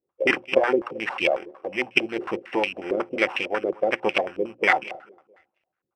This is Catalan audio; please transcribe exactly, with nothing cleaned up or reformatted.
Vertical i comercial, amb un primer sector ondulat i la segona part totalment plana.